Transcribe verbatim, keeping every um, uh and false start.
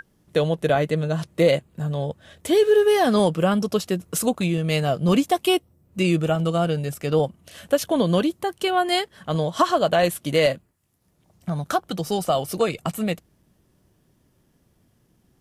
って思ってるアイテムがあって、あの、テーブルウェアのブランドとしてすごく有名なのりたけっていうブランドがあるんですけど、私こののりたけはね、あの、母が大好きで、あの、カップとソーサーをすごい集めて、